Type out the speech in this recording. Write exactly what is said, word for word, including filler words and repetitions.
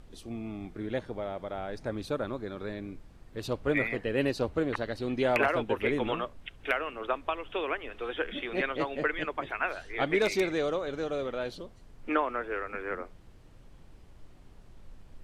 Es un privilegio para, para esta emisora, ¿no? Que nos den esos premios, eh, que te den esos premios, o sea, que ha sido un día claro, bastante porque feliz, como ¿no? No, claro, nos dan palos todo el año, entonces si un día nos dan un premio no pasa nada. Admiro si es de oro, ¿es de oro de verdad eso? No, no es de oro, no es de oro.